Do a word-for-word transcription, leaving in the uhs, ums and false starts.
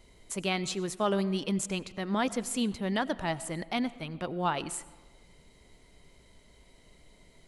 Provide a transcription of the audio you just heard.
Again, she was following the instinct that might have seemed to another person anything but wise.